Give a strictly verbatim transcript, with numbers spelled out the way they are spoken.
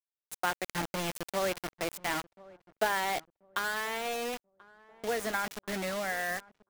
bought the company. It's a totally different place now. But I was an entrepreneur